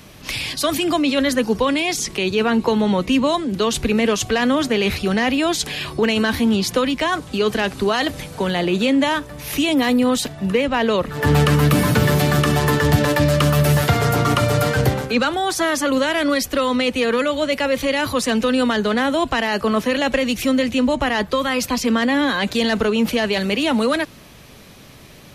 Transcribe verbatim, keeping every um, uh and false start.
Son cinco millones de cupones que llevan como motivo dos primeros planos de legionarios, una imagen histórica y otra actual con la leyenda cien años de valor. Y vamos a saludar a nuestro meteorólogo de cabecera, José Antonio Maldonado, para conocer la predicción del tiempo para toda esta semana aquí en la provincia de Almería. Muy buenas.